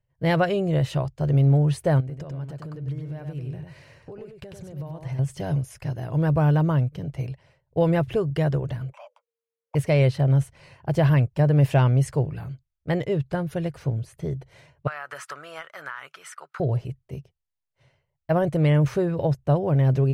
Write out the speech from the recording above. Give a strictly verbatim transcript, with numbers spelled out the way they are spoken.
När jag var yngre tjatade min mor ständigt om att jag kunde bli vad jag ville och lyckas med vad helst jag önskade om jag bara la manken till och om jag pluggade ordentligt. Det ska erkännas att jag hankade mig fram i skolan, men utanför lektionstid var jag desto mer energisk och påhittig. Jag var inte mer än sju, åtta år när jag drog